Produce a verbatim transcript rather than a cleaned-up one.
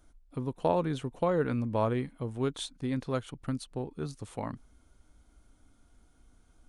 of the qualities required in the body of which the intellectual principle is the form.